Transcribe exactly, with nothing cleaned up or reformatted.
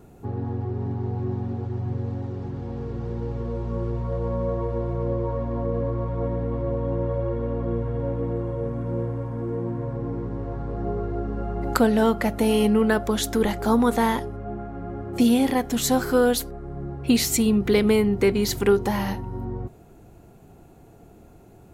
Colócate en una postura cómoda, cierra tus ojos y simplemente disfruta.